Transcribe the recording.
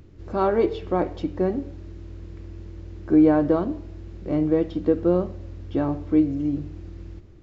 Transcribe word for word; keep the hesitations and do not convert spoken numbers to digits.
Karaage Fried Chicken Gyudon and Vegetable Jalfrezi